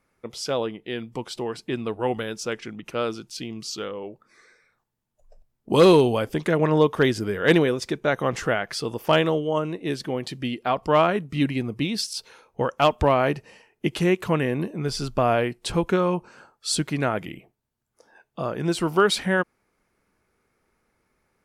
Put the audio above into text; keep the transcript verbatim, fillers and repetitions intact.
I'm selling in bookstores in the romance section because it seems so... Whoa, I think I went a little crazy there. Anyway, let's get back on track. So the final one is going to be Outbride, Beauty and the Beasts, or Outbride, Ike Konin, and this is by Toko Tsukinagi. Uh, in this reverse harem